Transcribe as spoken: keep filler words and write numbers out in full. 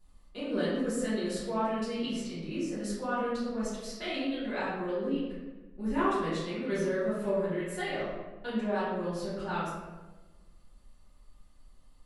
England was sending a squadron to the East Indies and a squadron to the west of Spain under Admiral Leake, without mentioning the reserve of four hundred sail under Admiral Sir Clouds.